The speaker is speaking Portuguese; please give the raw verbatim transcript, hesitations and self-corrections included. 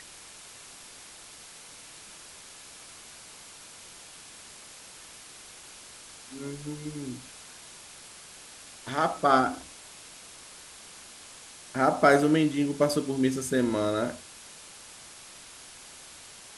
Hum, rapaz, rapaz, o mendigo passou por mim essa semana.